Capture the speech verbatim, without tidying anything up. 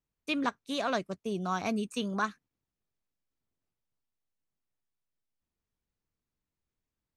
จิ้มลักกี้อร่อยกว่าตีน้อยอันนี้จริงปะ